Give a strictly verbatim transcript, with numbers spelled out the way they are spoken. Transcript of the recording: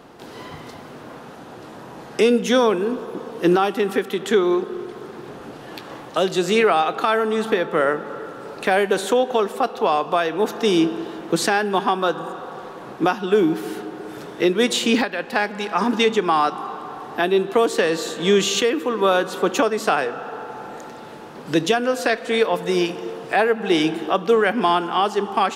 In June in nineteen fifty-two, Al Jazeera, a Cairo newspaper, carried a so-called fatwa by Mufti Hussain Muhammad Mahloof, in which he had attacked the Ahmadiyya Jamaat and in process used shameful words for Chaudhry Sahib. The General Secretary of the Arab League, Abdul Rahman Azim Pasha,